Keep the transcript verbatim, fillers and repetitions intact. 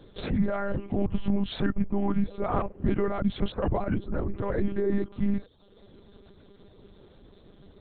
criar todos os servidores a melhorarem seus trabalhos, né? Então é ele aí que